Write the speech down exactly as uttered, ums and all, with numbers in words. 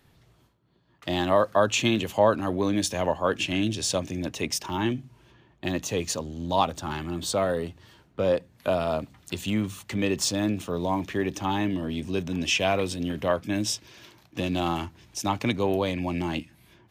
And our, our change of heart and our willingness to have our heart change is something that takes time, and it takes a lot of time. And I'm sorry, but uh, if you've committed sin for a long period of time, or you've lived in the shadows in your darkness, then uh, it's not going to go away in one night.